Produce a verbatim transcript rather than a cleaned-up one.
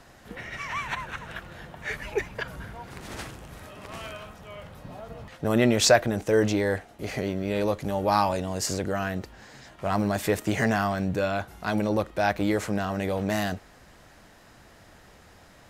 You know, when you're in your second and third year, you're, you look and you know, wow, you know, this is a grind. But I'm in my fifth year now, and uh, I'm going to look back a year from now and I go, man,